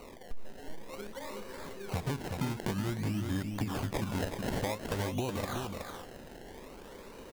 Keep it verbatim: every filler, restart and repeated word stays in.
События по две тысячи двадцать пятого года.